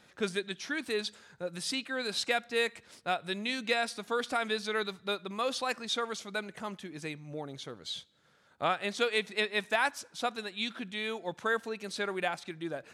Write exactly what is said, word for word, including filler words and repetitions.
Because the, the truth is, uh, the seeker, the skeptic, uh, the new guest, the first-time visitor, the, the, the most likely service for them to come to is a morning service. Uh, and so if, if if that's something that you could do or prayerfully consider, we'd ask you to do that.